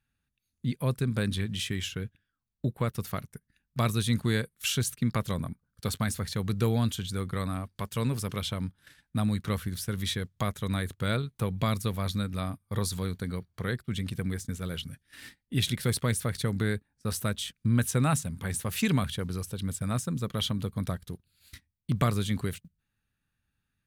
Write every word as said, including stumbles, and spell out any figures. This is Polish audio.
I o tym będzie dzisiejszy Układ Otwarty. Bardzo dziękuję wszystkim patronom. Kto z Państwa chciałby dołączyć do grona patronów, zapraszam na mój profil w serwisie patronite kropka p l. To bardzo ważne dla rozwoju tego projektu, dzięki temu jest niezależny. Jeśli ktoś z Państwa chciałby zostać mecenasem, Państwa firma chciałaby zostać mecenasem, zapraszam do kontaktu. I bardzo dziękuję